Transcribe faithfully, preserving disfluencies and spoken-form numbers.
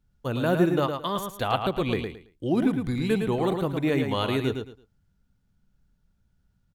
വല്ലാതിരുന്ന ആ സ്റ്റാർട്ടപ്പ് അല്ലേ ഒരു ബില്യൺ ഡോളർ കമ്പനിയായി മാറിയത്.